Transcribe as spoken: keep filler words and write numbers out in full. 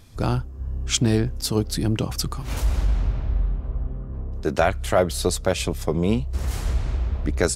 gar schnell zurück zu ihrem Dorf zu kommen. The Dark Tribe is so special for me because